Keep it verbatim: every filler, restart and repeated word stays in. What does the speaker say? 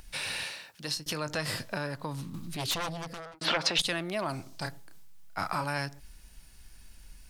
v deseti letech jako většina menstruace ještě neměla, tak, ale